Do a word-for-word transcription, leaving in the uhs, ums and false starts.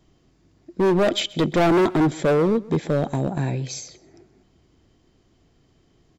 We watched the drama unfold before our eyes.